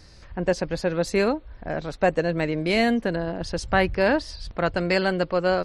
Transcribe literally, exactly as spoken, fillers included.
En la preservació es respecten el medi ambient, l'espai que és, però també l'hem de poder